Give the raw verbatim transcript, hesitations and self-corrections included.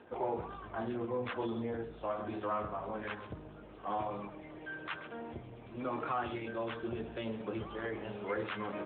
I need a room full of mirrors so I can be surrounded by women. Um, you know, Kanye goes through his things, but he's very inspirational.